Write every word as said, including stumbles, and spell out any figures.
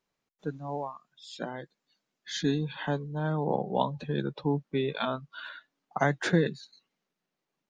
Donovan said she had never wanted to be an actress.